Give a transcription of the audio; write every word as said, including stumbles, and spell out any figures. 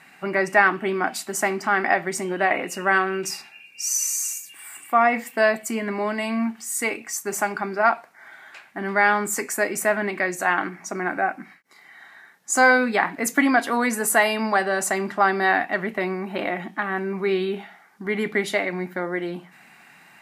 and goes down pretty much the same time every single day. It's around five thirty in the morning, six the sun comes up, and around six thirty-seven it goes down, something like that. So yeah, it's pretty much always the same weather, same climate, everything here, and we really appreciate it and we feel really